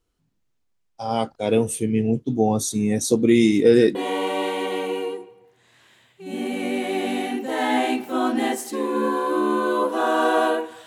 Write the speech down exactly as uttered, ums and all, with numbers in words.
Ah, cara, é um filme muito bom, assim. É sobre. é- In thankfulness to